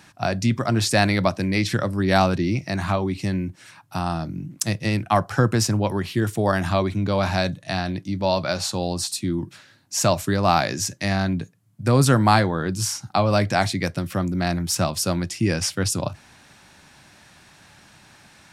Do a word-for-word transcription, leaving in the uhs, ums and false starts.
a deeper understanding about the nature of reality and how we can, um, and our purpose and what we're here for, and how we can go ahead and evolve as souls to self-realize. And those are my words. I would like to actually get them from the man himself. So Matthias, first of all.